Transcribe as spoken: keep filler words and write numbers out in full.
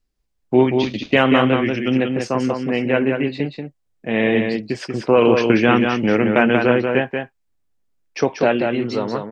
Bu ciddi anlamda vücudun nefes almasını engellediği için e, ciddi sıkıntılar oluşturacağını düşünüyorum. Ben özellikle çok terlediğim zaman